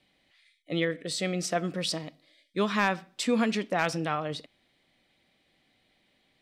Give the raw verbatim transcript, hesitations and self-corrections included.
and you're assuming seven percent, you'll have two hundred thousand dollars